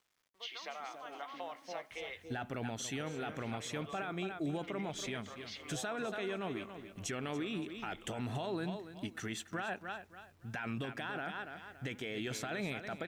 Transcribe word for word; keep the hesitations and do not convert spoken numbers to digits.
ci sarà una forza que... La promoción, la promoción para mí, hubo promoción. ¿Tú sabes lo que yo no vi? Yo no vi a Tom Holland y Chris Pratt dando cara de que ellos salen en esta película.